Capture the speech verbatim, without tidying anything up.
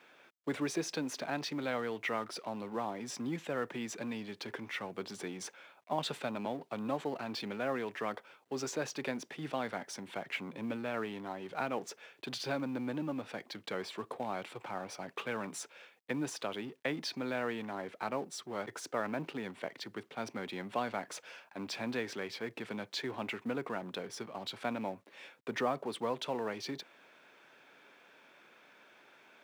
With resistance to anti-malarial drugs on the rise, new therapies are needed to control the disease. Artefenomol, a novel anti-malarial drug, was assessed against P. vivax infection in malaria-naive adults to determine the minimum effective dose required for parasite clearance. In the study, eight malaria-naive adults were experimentally infected with Plasmodium vivax and ten days later given a two hundred milligram dose of artefenomol. The drug was well tolerated.